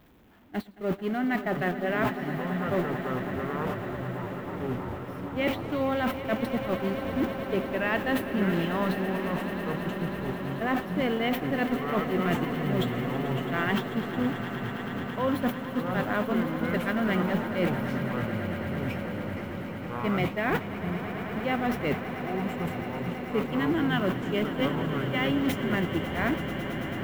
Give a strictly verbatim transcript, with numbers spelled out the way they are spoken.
Να σου προτείνω να καταγράψεις τον πρόβλημα. Σκέψου όλα αυτά που σε φοβίζουν και κράτα σημειώσεις. Γράψε ελεύθερα τους προβληματισμούς σου, τους άγχους σου, όλους αυτούς τους παράγοντες που σε κάνουν να νιώθεις έτσι. Και μετά, διάβασέ τους. Ξεκίνα να αναρωτιέσαι ποια είναι σημαντικά